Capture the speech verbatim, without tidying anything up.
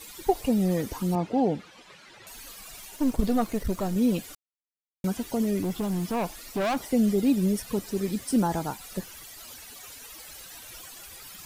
성폭행을 당하고 한 고등학교 교감이 사건을 요구하면서 여학생들이 미니스커트를 입지 말아라.